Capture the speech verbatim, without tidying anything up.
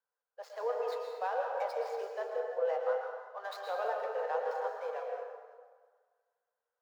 La seu episcopal és la ciutat d'Angulema, on es troba la catedral de Sant Pere.